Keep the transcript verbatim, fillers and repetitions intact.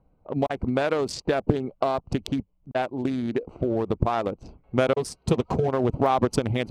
Mike Meadows stepping up to keep that lead for the Pilots. Meadows to the corner with Robertson, hands